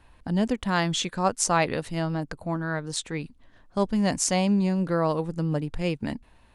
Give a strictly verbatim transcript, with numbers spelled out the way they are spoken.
Another time she caught sight of him at the corner of the street, helping that same young girl over the muddy pavement.